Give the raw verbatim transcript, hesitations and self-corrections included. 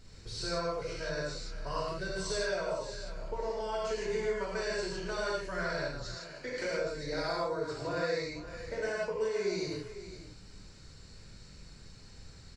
Selfishness unto themselves. Well, I want you to hear my message tonight, friends, because the hour is late, and I believe